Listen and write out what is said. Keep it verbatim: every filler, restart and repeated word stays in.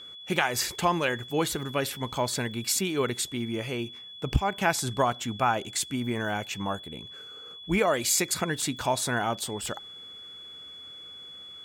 Hey guys, Tom Laird, voice of advice from a call center geek, C E O at Expedia. Hey, the podcast is brought to you by Expedia Interaction Marketing. We are a six hundred seat call center outsourcer.